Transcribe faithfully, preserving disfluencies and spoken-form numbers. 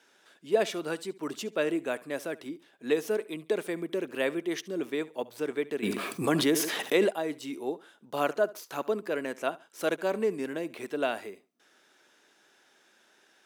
या शोधाची पुढची पायरी गाठण्यासाठी लेसर इंटरफेमिटर ग्रॅव्हिटेशनल वेव्ह ऑब्झर्वेटरी म्हणजेच एल आय जी ओ भारतात स्थापन करण्याचा सरकारने निर्णय घेतला आहे.